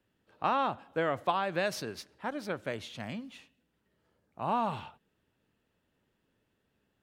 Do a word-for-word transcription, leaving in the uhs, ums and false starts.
Ah, there are five S's. How does their face change? Ah,